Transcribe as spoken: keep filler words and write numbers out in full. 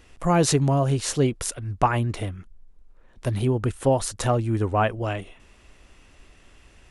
Prize him while he sleeps and bind him. Then he will be forced to tell you the right way.